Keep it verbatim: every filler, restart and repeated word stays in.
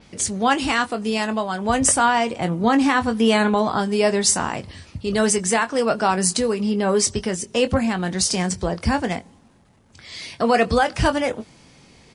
It's one half of the animal on one side and one half of the animal on the other side. He knows exactly what God is doing. He knows because Abraham understands blood covenant. And what a blood covenant